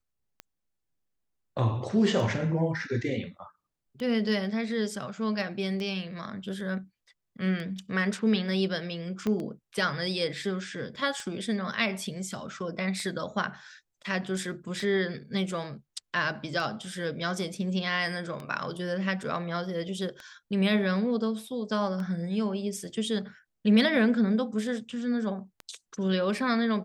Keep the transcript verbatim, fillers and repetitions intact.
哦，《呼啸山庄》是个电影啊。对对，它是小说改编电影嘛，就是嗯，蛮出名的一本名著，讲的也是就是它属于是那种爱情小说，但是的话，它就是不是那种啊比较就是描写情情爱爱那种吧。我觉得它主要描写的就是里面人物都塑造的很有意思，就是里面的人可能都不是就是那种主流上的那种